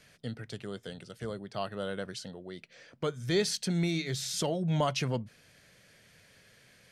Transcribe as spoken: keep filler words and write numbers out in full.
in particular thing, because I feel like we talk about it every single week. But this, to me, is so much of a